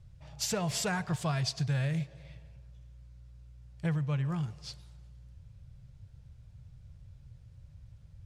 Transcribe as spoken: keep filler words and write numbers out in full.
self-sacrifice today, everybody runs.